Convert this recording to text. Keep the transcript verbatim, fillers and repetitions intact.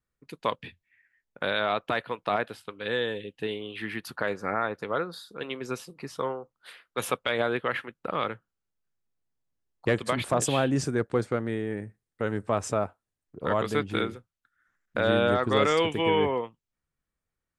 Muito top. É, a Attack on Titans também, tem Jujutsu Kaisen, tem vários animes assim que são nessa pegada que eu acho muito da hora. Quero que Curto tu me faça uma bastante. lista depois pra me, para me passar a Ah, com ordem de, certeza. É, de, de agora episódios que eu eu tenho que ver. vou.